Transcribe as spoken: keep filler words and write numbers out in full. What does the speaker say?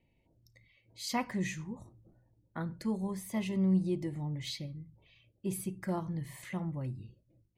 Chaque jour, un taureau s'agenouillait devant le chêne, et ses cornes flamboyaient.